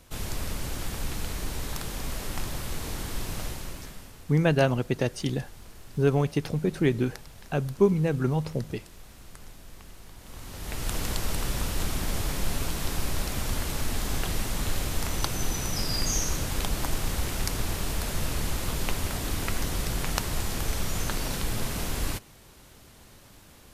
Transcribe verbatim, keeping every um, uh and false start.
Oui, madame, répéta-t-il, nous avons été trompés tous les deux, abominablement trompés.